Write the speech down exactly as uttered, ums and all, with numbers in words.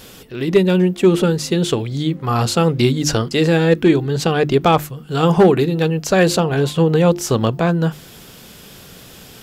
雷电将军就算先手一，马上叠一层，接下来队友们上来叠 buff， 然后雷电将军再上来的时候呢，要怎么办呢？